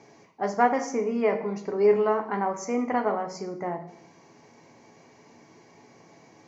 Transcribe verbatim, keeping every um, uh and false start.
Es va decidir a construir-la en el centre de la ciutat.